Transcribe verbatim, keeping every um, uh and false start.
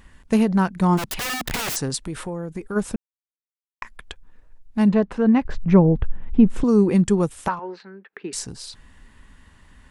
They had not gone ten paces before the earth cracked, and at the next jolt he flew into a thousand pieces.